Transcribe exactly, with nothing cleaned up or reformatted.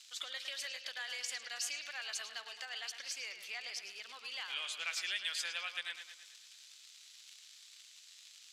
Los colegios electorales en Brasil para la segunda vuelta de las presidenciales. Guillermo Vila. Los brasileños se debaten en...